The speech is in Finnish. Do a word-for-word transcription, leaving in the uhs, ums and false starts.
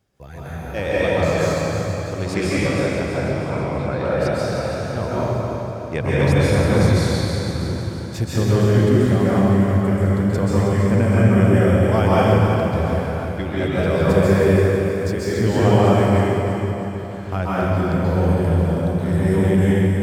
Ei, se oli silloin. Hieno piste. Sitten tuli yksi enemmän vielä aina. Kyllä. Siis silloin haettiin ohjelmaa.